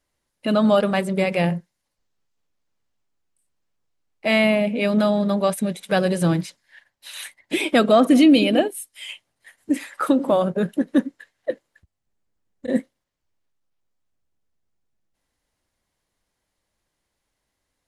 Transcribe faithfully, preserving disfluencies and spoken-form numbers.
Eu não moro mais em B H. É, eu não, não gosto muito de Belo Horizonte. Eu gosto de Minas, concordo.